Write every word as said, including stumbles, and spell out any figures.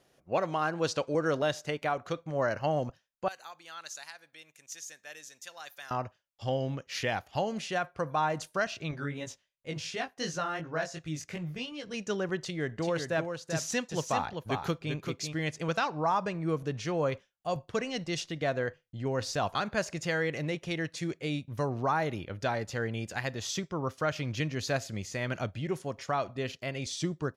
One of mine was to order less takeout, cook more at home. But I'll be honest, I haven't been consistent. That is until I found Home Chef. Home Chef provides fresh ingredients and chef-designed recipes conveniently delivered to your doorstep, to, your doorstep to, simplify to simplify the cooking, the cooking experience and without robbing you of the joy of putting a dish together yourself. I'm pescatarian, and they cater to a variety of dietary needs. I had this super refreshing ginger sesame salmon, a beautiful trout dish, and a super